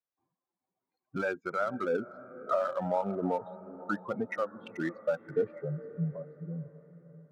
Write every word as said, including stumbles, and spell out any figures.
Les Rambles are among the most frequently traveled streets by pedestrians in Barcelona.